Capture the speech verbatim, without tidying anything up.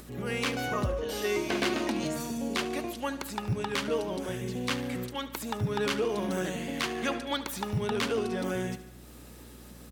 Green for the ladies. Get one thing with a blow on mind. Get one thing with a blow on mind. Get one thing with a blow on mind.